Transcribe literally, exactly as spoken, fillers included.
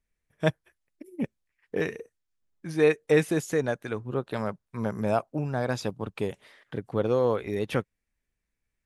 Eh, ese- esa escena, te lo juro que me, me, me da una gracia porque recuerdo, y de hecho